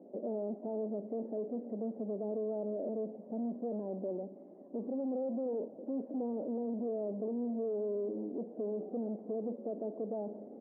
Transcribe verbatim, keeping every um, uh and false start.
sada za Čeha i Češke dosada Daruvar reći samo sve najbolje. U prvom redu tu smo negdje blizu su, su nam sjedišta, tako da